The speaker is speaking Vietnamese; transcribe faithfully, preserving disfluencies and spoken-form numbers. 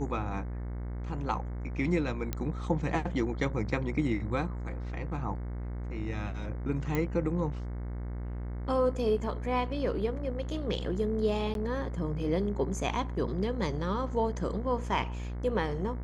và thanh lọc, thì, kiểu như là, mình cũng không thể áp dụng một trăm phần trăm những cái gì quá phản phản khoa học, thì, à, Linh thấy có đúng hông? Ừ, thì thật ra ví dụ giống như mấy cái mẹo dân gian á, thường thì Linh cũng sẽ áp dụng nếu mà nó vô thưởng vô phạt, nhưng mà nó